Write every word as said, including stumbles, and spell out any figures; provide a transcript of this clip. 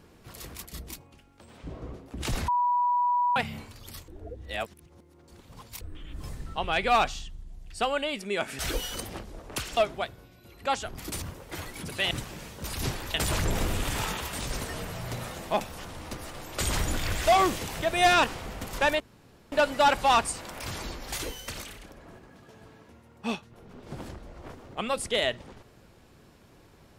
Yep. Oh my gosh! Someone needs me over there. Oh wait, gosh! It's a fan. Oh! Oh! Get me out! Batman doesn't die to farts. Oh! I'm not scared.